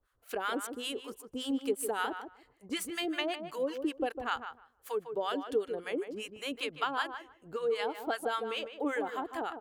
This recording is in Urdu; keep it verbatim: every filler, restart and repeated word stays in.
فرانس کی اس ٹیم کے ساتھ جس میں میں گول کیپر تھا فٹ بال ٹورنامنٹ جیتنے کے بعد گویا فضا میں اڑ رہا تھا۔